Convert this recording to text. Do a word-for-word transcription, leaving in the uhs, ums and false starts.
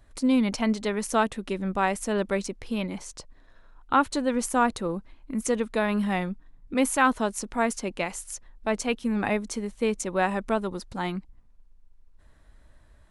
afternoon attended a recital given by a celebrated pianist. After the recital, instead of going home, Miss Southard surprised her guests by taking them over to the theatre where her brother was playing.